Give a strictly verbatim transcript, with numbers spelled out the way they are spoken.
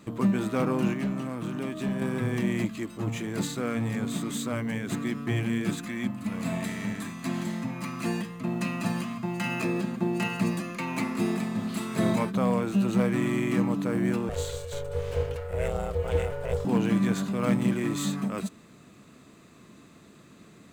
По бездорожью на взлете и кипучие сани с усами скрипели и скрипнули. Я моталась до зари, я мотовилась в прихожей, где схоронились от